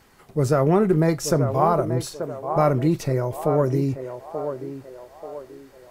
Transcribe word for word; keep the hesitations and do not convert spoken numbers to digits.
was I wanted to make some bottoms, bottom detail for the